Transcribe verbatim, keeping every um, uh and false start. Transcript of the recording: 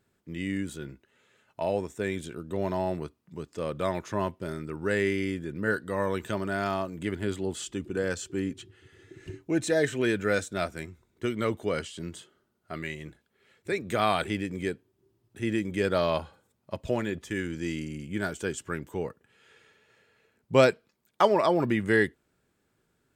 news and all the things that are going on with, with uh, Donald Trump and the raid and Merrick Garland coming out and giving his little stupid ass speech, which actually addressed nothing, took no questions. I mean, thank God he didn't get, he didn't get uh, appointed to the United States Supreme Court. But I want, I want to be very